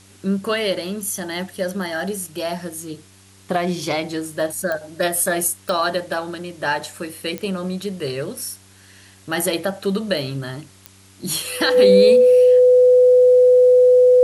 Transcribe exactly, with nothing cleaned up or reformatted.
incoerência, né? Porque as maiores guerras e tragédias dessa, dessa história da humanidade foi feita em nome de Deus, mas aí tá tudo bem, né? E aí